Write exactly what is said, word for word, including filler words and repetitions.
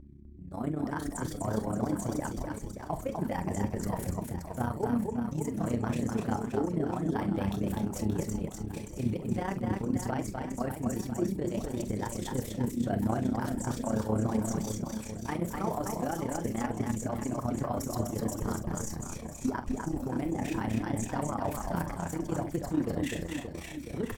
neunundachtzig Euro neunzig. Auch Wittenberger sind betroffen. Warum diese neue Masche sogar ohne Online-Banking funktioniert. In Wittenberg und bundesweit häufen sich unberechtigte Lastschriften über neunundachtzig Euro neunzig. Eine Frau aus Görlitz bemerkte dies auf dem Kontoauszug ihres Partners. Die Abbuchungen erscheinen als Dauerauftrag, sind jedoch betrügerisch.